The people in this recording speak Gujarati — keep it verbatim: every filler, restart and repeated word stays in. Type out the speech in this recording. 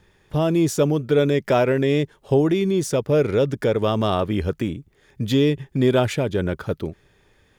ફાની સમુદ્રને કારણે હોડીની સફર રદ કરવામાં આવી હતી, જે નિરાશાજનક હતું.